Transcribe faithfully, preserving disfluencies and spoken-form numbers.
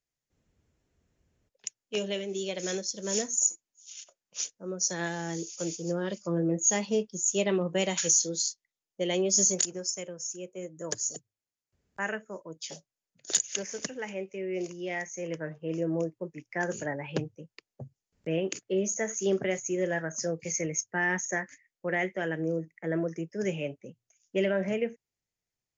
Dios le bendiga, hermanos y hermanas. Vamos a continuar con el mensaje. Quisiéramos ver a Jesús, del año sesenta y dos cero siete doce. Párrafo ocho. Nosotros, la gente hoy en día, hace el evangelio muy complicado para la gente. ¿Ven? Esa siempre ha sido la razón que se les pasa por alto a la, a la multitud de gente. Y el evangelio